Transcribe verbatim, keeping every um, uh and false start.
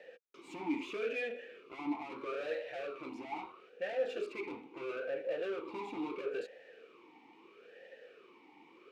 So we've showed you um, our garage, how it comes out. Now let's just take a, uh, a, a little closer look at this.